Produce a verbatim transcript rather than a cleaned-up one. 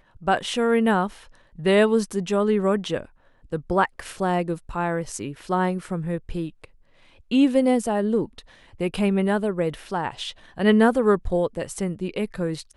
But sure enough, there was the Jolly Roger, the black flag of piracy flying from her peak. Even as I looked, there came another red flash, and another report that sent the echoes